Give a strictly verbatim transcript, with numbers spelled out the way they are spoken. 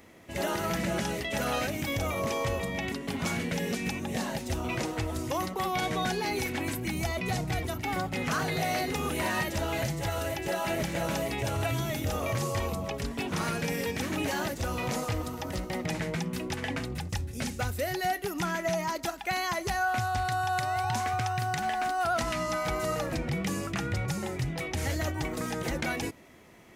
Gbogbo ọmọ lẹ́yìn Kristi ẹ jẹ́ ká jọ kọ́. Hallelujah, joy, joy, joy, joy, joy, oh. Hallelujah, joy. Ìbàfẹ́ l'Èdùmàrè àjọkẹ́ ayé o.